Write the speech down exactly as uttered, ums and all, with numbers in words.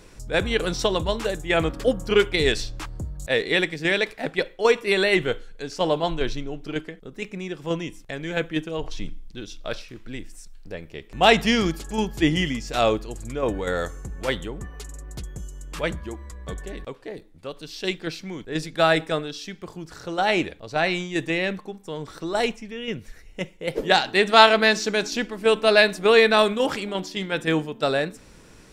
We hebben hier een salamander die aan het opdrukken is. Hey, eerlijk is eerlijk, heb je ooit in je leven een salamander zien opdrukken? Dat ik in ieder geval niet. En nu heb je het wel gezien. Dus alsjeblieft, denk ik. My dude pulled the heelys out of nowhere. Why yo? Why yo? Oké, okay, oké. Okay. Dat is zeker smooth. Deze guy kan dus supergoed glijden. Als hij in je D M komt, dan glijdt hij erin. Ja, dit waren mensen met superveel talent. Wil je nou nog iemand zien met heel veel talent?